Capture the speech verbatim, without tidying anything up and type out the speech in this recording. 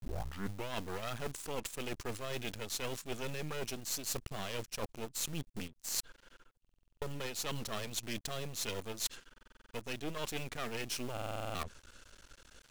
Barbara had thoughtfully provided herself with an emergency supply of chocolate sweetmeats. One may sometimes be time servers, but they do not encourage love.